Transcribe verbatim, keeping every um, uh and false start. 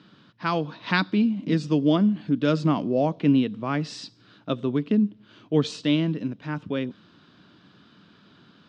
How happy is the one who does not walk in the advice of the wicked, or stand in the pathway